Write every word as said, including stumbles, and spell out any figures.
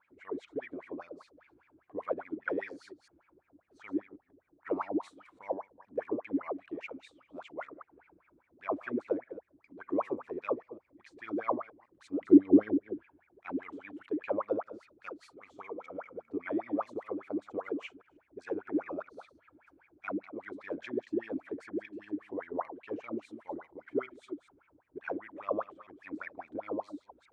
j'aurais exclu quelque chose. Comme je fais des base sur les grounds for developing your applications as well. There are things like the growth of data, it's still there, it's not going away, and you're going to take care of that. That's also a domain also for defense storage is helping a lot. And obviously agility and flexibility for your applications, for your compute, with hybrid cloud, with things like containers,